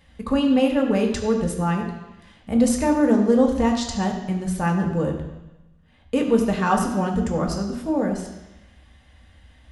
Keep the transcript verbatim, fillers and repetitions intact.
The queen made her way toward this light, and discovered a little thatched hut in the silent wood. It was the house of one of the dwarfs of the forest.